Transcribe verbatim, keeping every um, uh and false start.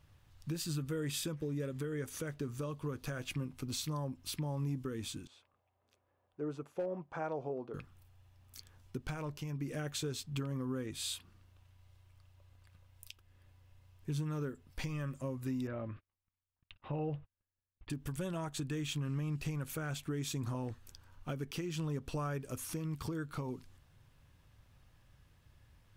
This is a very simple yet a very effective Velcro attachment for the small, small knee braces. There is a foam paddle holder. The paddle can be accessed during a race. Here's another pan of the um, hull. To prevent oxidation and maintain a fast racing hull, I've occasionally applied a thin clear coat